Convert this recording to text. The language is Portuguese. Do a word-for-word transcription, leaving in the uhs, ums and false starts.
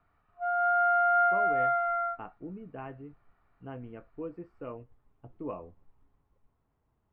Qual é a umidade na minha posição atual?